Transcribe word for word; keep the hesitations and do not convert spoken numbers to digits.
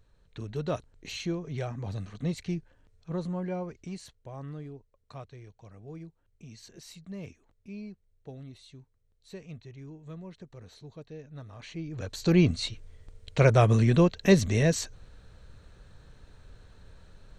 Тут додати, що я, Богдан Рудницький, розмовляв із панною Катею Коровою із Сіднею. І повністю це інтерв'ю ви можете переслухати на нашій веб-сторінці дабл ю дабл ю дабл ю крапка ес бі ес